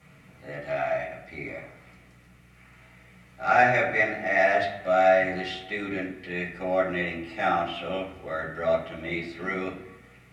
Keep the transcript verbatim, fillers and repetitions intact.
that I appear. I have been asked by the Student uh, Coordinating Council, word brought to me through